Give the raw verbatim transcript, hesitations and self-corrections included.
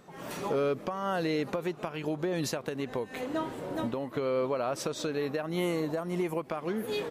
euh, peint les pavés de Paris-Roubaix à une certaine époque. Donc euh, voilà, ça c'est les derniers, derniers livres parus.